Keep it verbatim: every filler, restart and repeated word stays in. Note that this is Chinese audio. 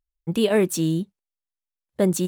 第二集。本集